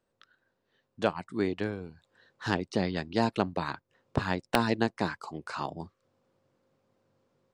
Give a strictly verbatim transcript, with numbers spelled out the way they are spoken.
ดาร์ธเวเดอร์หายใจอย่างยากลำบากภายใต้หน้ากากของเขา